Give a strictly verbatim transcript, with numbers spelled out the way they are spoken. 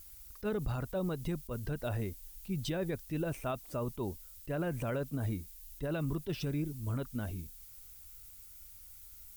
तर भारतामध्ये पद्धत आहे की ज्या व्यक्तीला साप चावतो त्याला जाळत नाही, त्याला मृत शरीर म्हणत नाही.